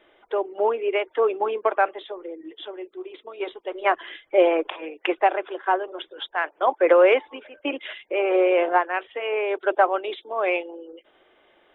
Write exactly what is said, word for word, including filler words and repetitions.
muy directo y muy importante sobre el, sobre el turismo, y eso tenía eh, que, que estar reflejado en nuestro stand, ¿no? Pero es difícil eh, ganarse protagonismo en